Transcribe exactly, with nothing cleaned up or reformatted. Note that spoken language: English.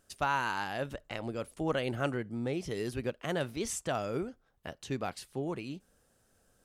five, and we got fourteen hundred metres. We got Anavisto at two bucks forty.